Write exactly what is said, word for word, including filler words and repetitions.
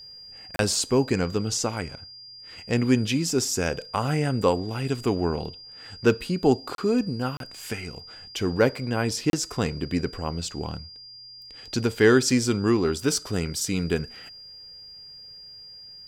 as spoken of the Messiah. And when Jesus said, "I am the light of the world," the people could not fail to recognize his claim to be the promised one. To the Pharisees and rulers, this claim seemed an